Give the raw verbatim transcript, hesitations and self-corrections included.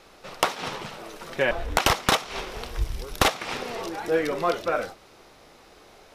Okay. There you go, much better.